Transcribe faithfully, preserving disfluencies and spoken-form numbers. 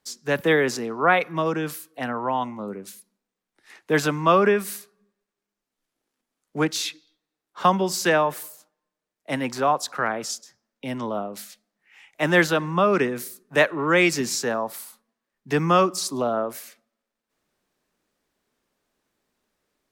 that there is a right motive and a wrong motive. There's a motive which humbles self and exalts Christ in love. And there's a motive that raises self, demotes love,